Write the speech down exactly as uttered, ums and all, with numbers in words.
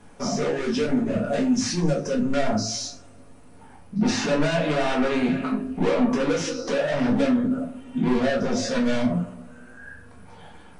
عز وجل ألسنة الناس بالثناء عليك وأنت لست أهلا لهذا الثناء.